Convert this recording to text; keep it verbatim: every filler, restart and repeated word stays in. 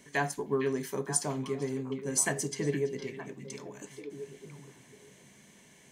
That's what we're really focused on, given the sensitivity of the data that we deal with.